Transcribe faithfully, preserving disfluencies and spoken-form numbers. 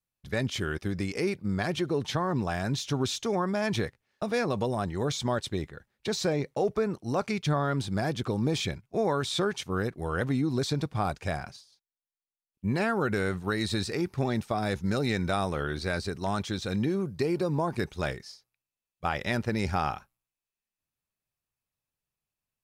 Adventure through the eight magical charm lands to restore magic. Available on your smart speaker. Just say, "Open Lucky Charms Magical Mission," or search for it wherever you listen to podcasts. Narrative raises eight point five million dollars as it launches a new data marketplace. By Anthony Ha.